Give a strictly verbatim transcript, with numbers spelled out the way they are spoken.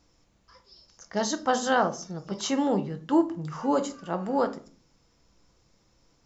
скажи пожалуйста ну почему youtube не хочет работать